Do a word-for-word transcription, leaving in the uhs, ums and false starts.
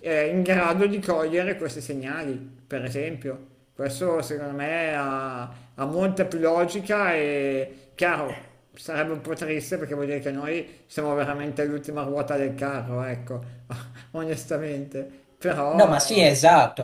eh, in grado di cogliere questi segnali, per esempio. Questo secondo me ha, ha molta più logica e chiaro, sarebbe un po' triste perché vuol dire che noi siamo veramente all'ultima ruota del carro, ecco, onestamente. Però... No, ma sì, esatto.